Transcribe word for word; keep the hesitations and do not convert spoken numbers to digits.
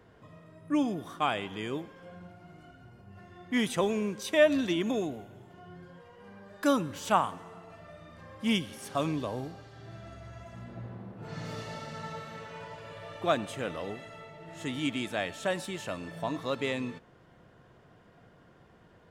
入海流。欲穷千里目，更上一层楼。鹳雀楼是屹立在山西省黄河边